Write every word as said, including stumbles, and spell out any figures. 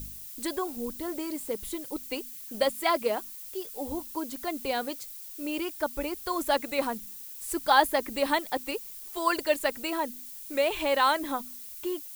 ਜਦੋਂ ਹੋਟਲ ਦੇ ਰਿਸੈਪਸ਼ਨ ਉੱਤੇ ਦੱਸਿਆ ਗਿਆ ਕੀ ਉਹ ਕੁੱਝ ਘੰਟਿਆਂ ਵਿੱਚ ਮੇਰੇ ਕੱਪੜੇ ਧੋ ਸਕਦੇ ਹਨ, ਸੁਕਾ ਸਕਦੇ ਹਨ ਅਤੇ ਫੋਲਡ ਕਰ ਸਕਦੇ ਹਨ। ਮੈਂ ਹੈਰਾਨ ਹਾਂ ਕੀ